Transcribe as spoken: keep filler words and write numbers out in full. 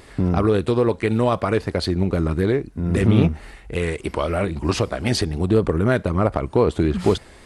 Mm. Hablo de todo lo que no aparece casi nunca en la tele, de mm-hmm. mí, eh, y puedo hablar incluso también sin ningún tipo de problema de Tamara Falcó, estoy dispuesto.